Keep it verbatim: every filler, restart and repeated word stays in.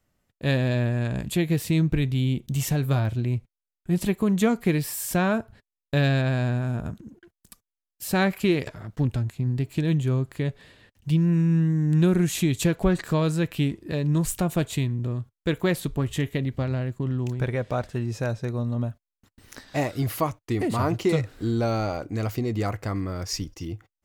eh, cerca sempre di, di salvarli. Mentre con Joker sa, eh, sa che, appunto anche in The Killing Joke, di non riuscire, c'è qualcosa che eh, non sta facendo. Per questo poi cerca di parlare con lui. Perché è parte di sé, secondo me. Eh, infatti, esatto. Ma anche la, nella fine di Arkham City,